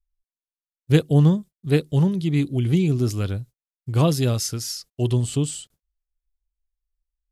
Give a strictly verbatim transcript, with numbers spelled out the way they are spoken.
Ve onu ve onun gibi ulvi yıldızları gaz yağsız, odunsuz,